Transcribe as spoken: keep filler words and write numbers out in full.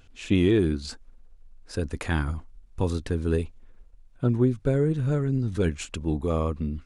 "She is," said the cow, positively, "and we've buried her in the vegetable garden."